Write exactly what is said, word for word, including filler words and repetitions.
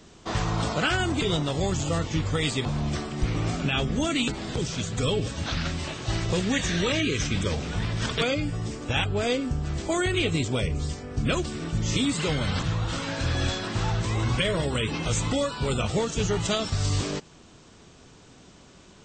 But I'm feeling the horses aren't too crazy. Now, Woody, oh, she's going. But which way is she going? That way? That way? Or any of these ways? Nope, she's going. Barrel race, a sport where the horses are tough